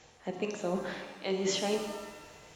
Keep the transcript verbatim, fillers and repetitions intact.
I think so. And he's trying